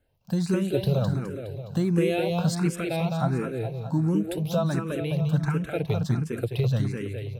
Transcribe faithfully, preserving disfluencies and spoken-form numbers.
दैज्लां बोथोराव दैमा खास्लिफोरा आरो गुबुन थुबजानायफोरनि फोथारफोरजों खोबथे जायो।